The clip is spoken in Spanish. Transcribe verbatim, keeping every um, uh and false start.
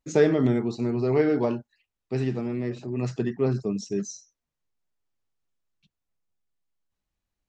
Está bien, me, me gusta, me gusta el juego igual. Pues sí, yo también me he visto algunas películas, entonces